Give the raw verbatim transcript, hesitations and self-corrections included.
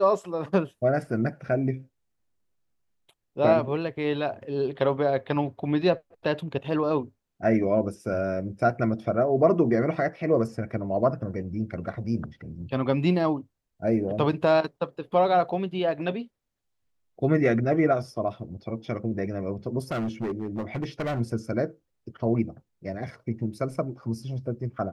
اصلا. وانا استناك تخلف. لا فاهم. بقول لك ايه، لا ال- كانوا بي... كانوا الكوميديا بتاعتهم كانت حلوه قوي. ايوه اه، بس آه، من ساعه لما اتفرقوا برضه بيعملوا حاجات حلوه، بس كانوا مع بعض كانوا جامدين، كانوا جاحدين مش جامدين. كانوا جامدين قوي. ايوه. طب انت انت بتتفرج على كوميدي اجنبي؟ كوميدي اجنبي لا الصراحه ما اتفرجتش على كوميدي اجنبي. بص انا مش ما بحبش اتابع المسلسلات الطويله، يعني اخر في مسلسل خمستاشر تلاتين حلقه